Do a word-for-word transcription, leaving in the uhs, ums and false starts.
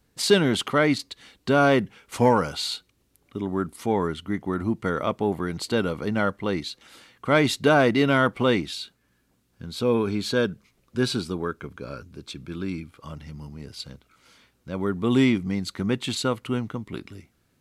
Sinners, Christ died for us. Little word for is Greek word huper, up, over, instead of, in our place. Christ died in our place. And so he said, this is the work of God, that you believe on him whom he has sent. That word believe means commit yourself to him completely.